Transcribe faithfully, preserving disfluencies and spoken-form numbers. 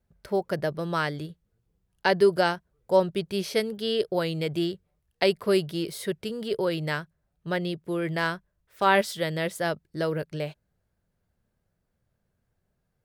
ꯊꯣꯛꯀꯗꯕ ꯃꯥꯜꯂꯤ, ꯑꯗꯨꯒ ꯀꯣꯝꯄꯤꯇꯤꯁꯟꯒꯤ ꯑꯣꯏꯅꯗꯤ ꯑꯩꯈꯣꯏꯒꯤ ꯁꯨꯇꯤꯡꯒꯤ ꯑꯣꯏꯅ ꯃꯅꯤꯄꯨꯔꯅ ꯐꯥꯔꯁ ꯔꯅꯔꯁ ꯑꯞ ꯂꯧꯔꯛꯂꯦ꯫